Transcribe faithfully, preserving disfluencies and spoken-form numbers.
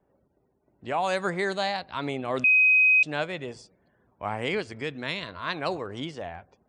Y'all ever hear that? I mean, or the of it is, well, he was a good man. I know where he's at.